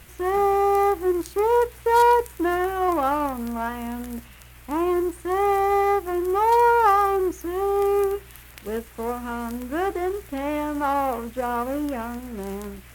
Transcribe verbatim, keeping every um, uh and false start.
Seven ships that smell on land, and seven more on sea, with four hundred and ten all jolly young men.